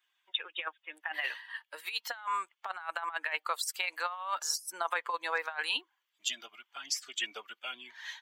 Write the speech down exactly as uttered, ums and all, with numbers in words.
udział w tym panelu. Witam pana Adama Gajkowskiego z Nowej Południowej Walii. Dzień dobry Państwu, dzień dobry Pani.